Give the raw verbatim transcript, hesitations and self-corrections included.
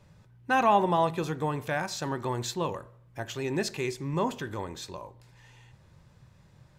Not all the molecules are going fast, some are going slower. Actually, in this case, most are going slow.